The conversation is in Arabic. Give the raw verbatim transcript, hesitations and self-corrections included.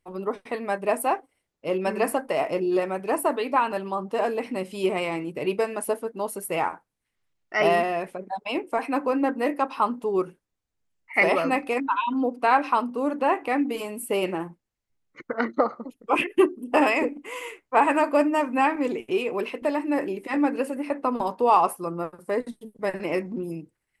بنروح المدرسة. مم. المدرسة بتاع المدرسة بعيدة عن المنطقة اللي احنا فيها، يعني تقريبا مسافة نص ساعة. ايوه. آه فتمام، فاحنا كنا بنركب حنطور. حلو قوي. فاحنا كان عمو بتاع الحنطور ده كان بينسانا. تمام. فاحنا كنا بنعمل ايه، والحتة اللي احنا اللي فيها المدرسة دي حتة مقطوعة اصلا، ما فيهاش بني ادمين.